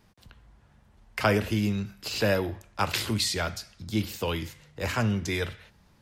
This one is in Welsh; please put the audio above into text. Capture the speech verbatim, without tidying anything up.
Caer Hun, Llew, Arllwysiad, Ieithoedd, Ehangdir,